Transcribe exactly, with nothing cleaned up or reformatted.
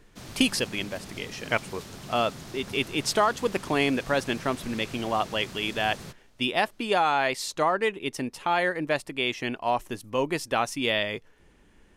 critiques of the investigation. Absolutely. Uh, it, it, it starts with the claim that President Trump's been making a lot lately that the F B I started its entire investigation off this bogus dossier